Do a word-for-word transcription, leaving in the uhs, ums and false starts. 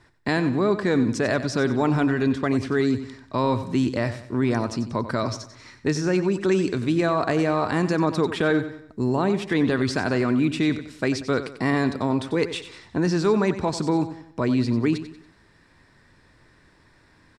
and welcome to episode one hundred twenty-three of the F Reality Podcast. This is a weekly V R, A R and M R talk show, live streamed every Saturday on YouTube, Facebook and on Twitch. And this is all made possible by using re-